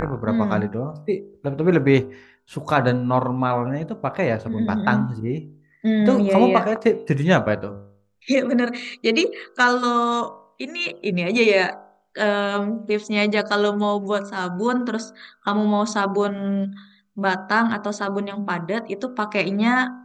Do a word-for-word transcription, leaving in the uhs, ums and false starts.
beberapa kali Hmm. doang, tapi tapi lebih suka dan normalnya itu pakai ya sabun batang Mm-mm. sih. Itu Hmm, ya kamu ya. pakai j- jadinya apa itu? Iya bener. Jadi kalau ini ini aja ya, em, tipsnya aja kalau mau buat sabun terus kamu mau sabun batang atau sabun yang padat itu pakainya